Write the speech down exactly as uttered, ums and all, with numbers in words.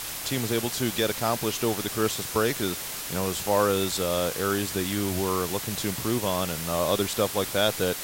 team was able to get accomplished over the Christmas break, is, you know, as far as uh, areas that you were looking to improve on and uh, other stuff like that that